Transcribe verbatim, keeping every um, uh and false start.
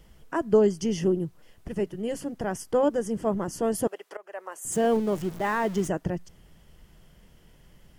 a dois de junho. O prefeito Nilson traz todas as informações sobre programação, novidades, atrativos.